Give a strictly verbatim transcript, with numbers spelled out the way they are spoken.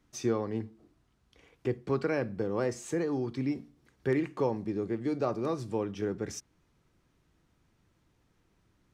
che potrebbero essere utili per il compito che vi ho dato da svolgere per